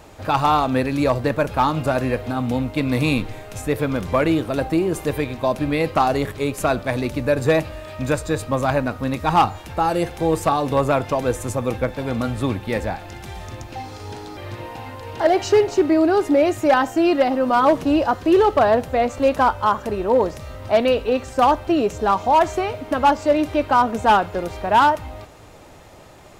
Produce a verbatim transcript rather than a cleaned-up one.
कहा मेरे लिए ओहदे पर काम जारी रखना मुमकिन नहीं। इस्तीफे में बड़ी गलती। इस्तीफे की कॉपी में तारीख एक साल पहले की दर्ज है। जस्टिस मज़ाहिर नकवी ने कहा तारीख को साल दो हज़ार चौबीस तस्वर करते हुए मंजूर किया जाए। इलेक्शन ट्रिब्यूनल्स में सियासी रहनुमाओं की अपीलों पर फैसले का आखिरी रोज। एन ए एक सौ तीस लाहौर से नवाज शरीफ के कागजात दुरुस्त करार।